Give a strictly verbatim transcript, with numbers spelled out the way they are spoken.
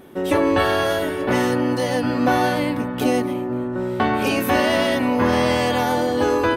You're my end and my beginning. Even when I lose